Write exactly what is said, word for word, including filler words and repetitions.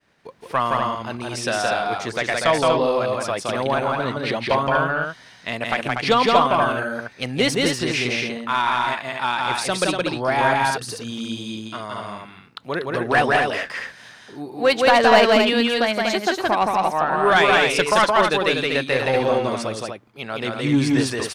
from, from Anissa, Anissa, which is like, like I saw Lolo, and it's like, you know what, I'm going to jump on her. And if and I can, if I can jump, jump on her in this, in this position, uh, uh, if somebody, somebody grabs the, um, what, what, the relic, relic Which, Which, by the way, when you explain, it's just a crossbar. Right, right. It's a crossbar that they, that they hold almost like, like, you know, they've used this